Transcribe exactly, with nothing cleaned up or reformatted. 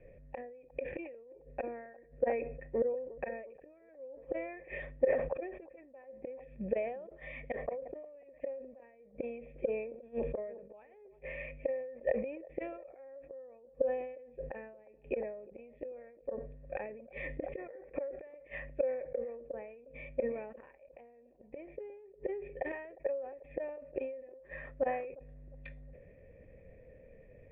And if you are like role, uh, if you are a role player, then of course you can buy this veil, and also you can buy these things for the boys, because these two are for role players. Uh, like you know, these two are for. I mean, these two are perfect for role playing in Royale High, and this is this has a lot of you know like.